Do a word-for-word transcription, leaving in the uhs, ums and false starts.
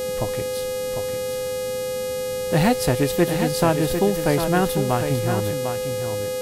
pockets, pockets. The headset is fitted inside this full-face mountain biking helmet.